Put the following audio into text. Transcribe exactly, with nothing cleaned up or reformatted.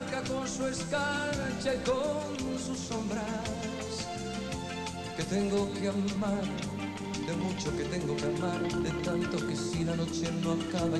Con su escarcha y con sus sombras, que tengo que amar, de mucho que tengo que amar, de tanto que si la noche no acaba